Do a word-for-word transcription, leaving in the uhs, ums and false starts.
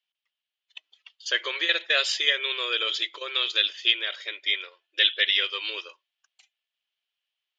Se convierte así en uno de los iconos del cine argentino del periodo mudo.